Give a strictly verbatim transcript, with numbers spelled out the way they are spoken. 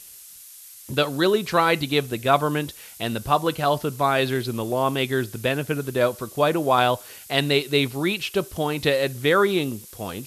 that really tried to give the government and the public health advisors and the lawmakers the benefit of the doubt for quite a while, and they, they've reached a point, at varying points,